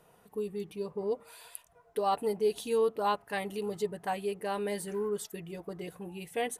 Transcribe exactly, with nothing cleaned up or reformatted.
कोई वीडियो हो तो आपने देखी हो तो आप काइंडली मुझे बताइएगा, मैं ज़रूर उस वीडियो को देखूंगी। फ्रेंड्स